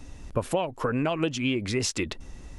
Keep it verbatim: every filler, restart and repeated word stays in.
before chronology existed.